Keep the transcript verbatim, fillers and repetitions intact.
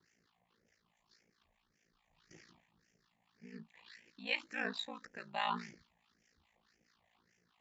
Есть твоя шутка, да.